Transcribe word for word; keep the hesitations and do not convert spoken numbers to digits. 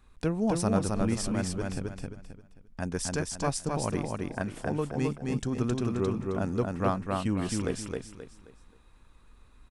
There was another policeman with him, and they stepped past the body and followed me into the little room and looked round curiously.